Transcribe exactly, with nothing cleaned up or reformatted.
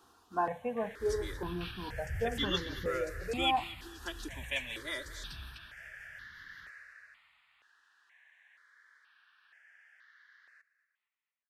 Marge García descubrió su vocación por la pediatría. Practical family work.